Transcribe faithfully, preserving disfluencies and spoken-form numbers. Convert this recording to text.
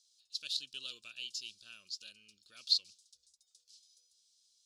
especially below about eighteen pounds, then grab some.